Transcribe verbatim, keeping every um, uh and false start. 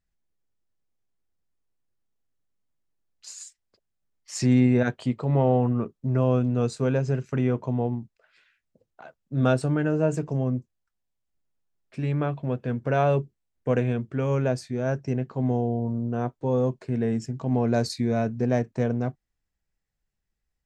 S- Sí, aquí como no, no no suele hacer frío, como ah, más o menos hace como un clima como templado. Por ejemplo, la ciudad tiene como un apodo que le dicen como la ciudad de la eterna